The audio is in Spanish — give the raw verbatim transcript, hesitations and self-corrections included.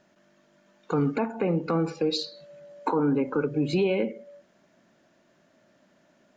Contacta entonces con Le Corbusier